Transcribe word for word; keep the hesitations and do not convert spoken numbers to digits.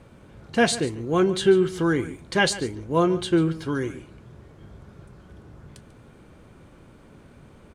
Testing, one, two, three. Testing, one, two, three.